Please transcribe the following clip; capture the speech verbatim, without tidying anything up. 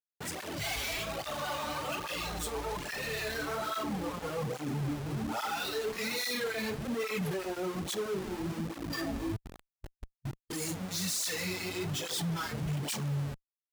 I live here and need them too. Things you say just might be true.